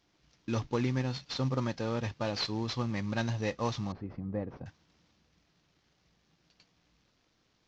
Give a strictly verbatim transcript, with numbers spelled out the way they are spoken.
Los polímeros son prometedores para su uso en membranas de ósmosis inversa.